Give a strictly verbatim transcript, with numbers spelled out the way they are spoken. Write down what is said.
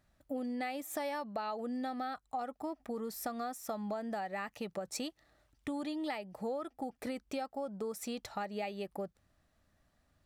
उन्नाइस सय बाउन्नमा अर्को पुरुषसँग सम्बन्ध राखेपछि टुरिङलाई घोर कुकृत्यको दोषी ठहर्याइएको थियो।